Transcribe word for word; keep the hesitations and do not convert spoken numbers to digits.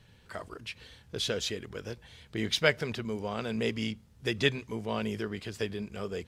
coverage associated with it, but you expect them to move on, and maybe they didn't move on either because they didn't know they